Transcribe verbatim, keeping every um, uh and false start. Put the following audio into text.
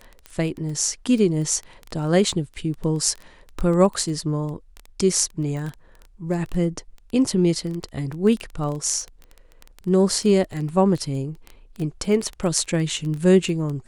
faintness, giddiness, dilation of pupils, paroxysmal dyspnea, rapid, intermittent and weak pulse, nausea and vomiting, intense prostration verging on